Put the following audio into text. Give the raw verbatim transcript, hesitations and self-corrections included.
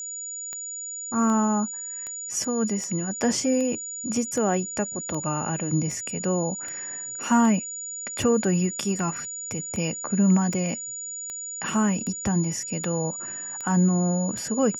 ああ、そうですね。私、実は行ったことがあるんですけど、はい。ちょうど雪が降ってて、車で、はい、行ったんですけど、あの、すごい